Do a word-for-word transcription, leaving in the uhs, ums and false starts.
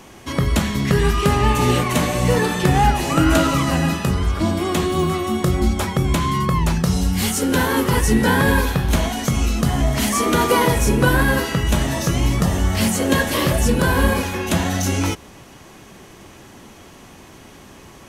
가지마 가지마 가지마 가지마 가지마